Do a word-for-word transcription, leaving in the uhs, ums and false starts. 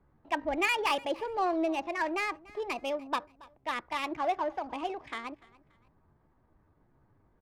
กับหัวหน้าใหญ่ไปชั่วโมงนึงเนี่ยฉันเอาหน้าที่ไหนไปแบบกราบการเขาให้เขาส่งไปให้ลูกค้า